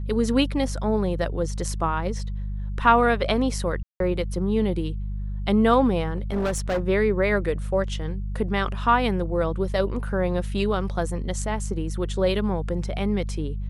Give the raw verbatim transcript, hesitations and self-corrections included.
It was weakness only that was despised. Power of any sort carried its immunity, and no man, unless by very rare good fortune, could mount high in the world without incurring a few unpleasant necessities which laid him open to enmity.